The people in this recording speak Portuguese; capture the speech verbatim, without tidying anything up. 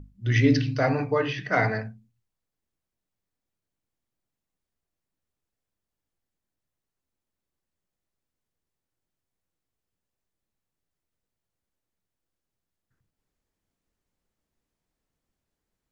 do jeito que tá, não pode ficar, né?